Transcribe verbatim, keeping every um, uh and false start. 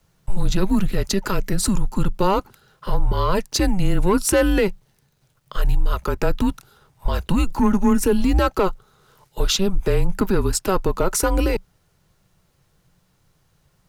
म्हज्या भुरग्याचें खातें सुरू करपाक हांव मातशें नेर्वोझ जाल्लें आनी म्हाका तातूंत मातूय गडबड जाल्ली नाका अशें बँक वेवस्थापकाक सांगलें.